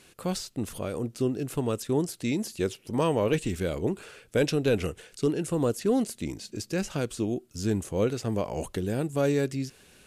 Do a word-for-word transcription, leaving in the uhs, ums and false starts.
kostenfrei. Und so ein Informationsdienst, jetzt machen wir richtig Werbung, wenn schon, denn schon. So ein Informationsdienst ist deshalb so sinnvoll, das haben wir auch gelernt, weil ja die